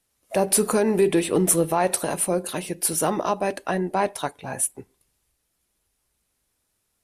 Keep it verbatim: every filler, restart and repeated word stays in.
Dazu können wir durch unsere weitere erfolgreiche Zusammenarbeit einen Beitrag leisten.